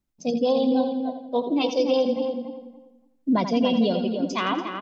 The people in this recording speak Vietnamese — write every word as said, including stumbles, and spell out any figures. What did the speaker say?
Chơi game, tôi cũng hay chơi game, mà chơi game nhiều thì cũng chán.